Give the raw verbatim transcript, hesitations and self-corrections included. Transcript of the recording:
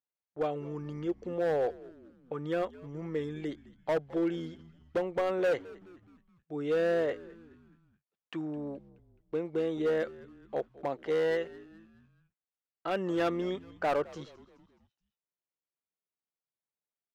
wanguninge kumo onia mumenle oboli gbangbanle boye tu gbengben ye okpanke aniami karoti